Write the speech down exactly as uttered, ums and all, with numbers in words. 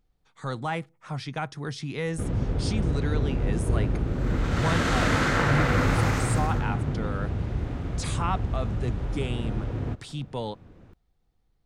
her life, how she got to where she is. She literally is like one of the sought after, top of the game people.